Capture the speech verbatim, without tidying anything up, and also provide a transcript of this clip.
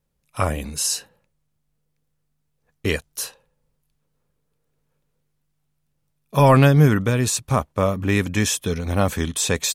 eins, ett. Arne Murbergs pappa blev dyster när han fyllt sextio.